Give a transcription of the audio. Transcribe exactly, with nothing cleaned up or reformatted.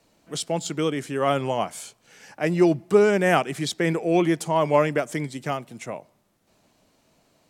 responsibility for your own life. And you'll burn out if you spend all your time worrying about things you can't control.